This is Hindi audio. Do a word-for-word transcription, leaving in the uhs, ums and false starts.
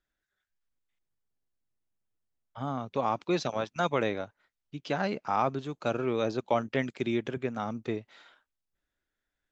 हाँ, तो आपको ये समझना पड़ेगा कि क्या ये आप जो कर रहे हो एज अ कंटेंट क्रिएटर के नाम पे,